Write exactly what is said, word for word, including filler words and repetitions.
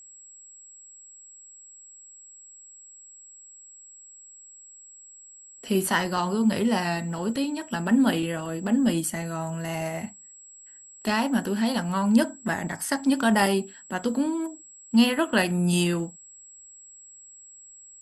Thì Sài Gòn tôi nghĩ là nổi tiếng nhất là bánh mì rồi. Bánh mì Sài Gòn là cái mà tôi thấy là ngon nhất và đặc sắc nhất ở đây. Và tôi cũng nghe rất là nhiều